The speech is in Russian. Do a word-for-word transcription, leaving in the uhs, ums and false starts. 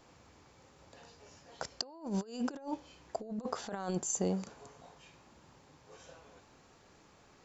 кто выиграл кубок франции